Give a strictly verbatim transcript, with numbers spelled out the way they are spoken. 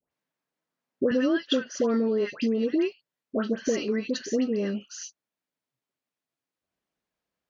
The village was formerly a community of the Saint Regis Indians.